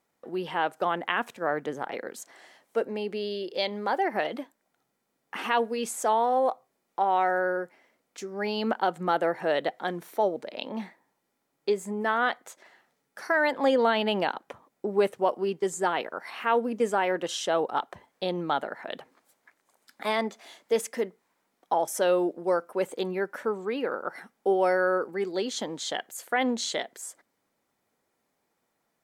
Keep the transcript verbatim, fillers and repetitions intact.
we have gone after our desires. But maybe in motherhood, how we saw our dream of motherhood unfolding is not currently lining up with what we desire, how we desire to show up in motherhood. And this could also work within your career or relationships, friendships.